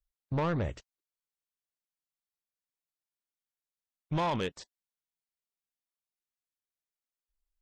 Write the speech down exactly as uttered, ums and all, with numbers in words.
Marmot. Marmot.